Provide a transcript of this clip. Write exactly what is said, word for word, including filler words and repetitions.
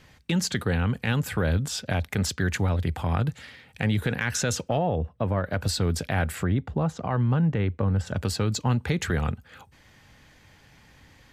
Instagram and Threads at ConspiritualityPod, and you can access all of our episodes ad-free, plus our Monday bonus episodes on Patreon.